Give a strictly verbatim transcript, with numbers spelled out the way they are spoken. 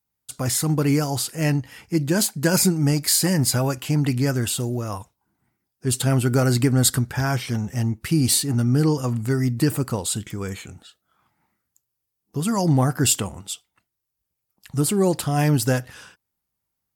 by somebody else, and it just doesn't make sense how it came together so well. There's times where God has given us compassion and peace in the middle of very difficult situations. Those are all marker stones. Those are all times that